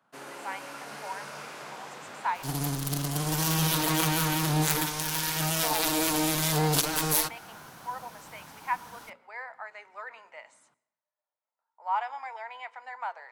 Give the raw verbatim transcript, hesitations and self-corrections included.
designed to conform to the rules of society. So they're making horrible mistakes. We have to look at where are they learning this. A lot of them are learning it from their mothers.